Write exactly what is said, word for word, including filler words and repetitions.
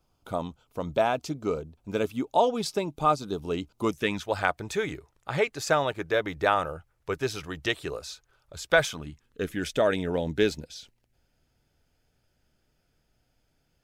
come from bad to good, and that if you always think positively, good things will happen to you. I hate to sound like a Debbie Downer, but this is ridiculous, especially if you're starting your own business.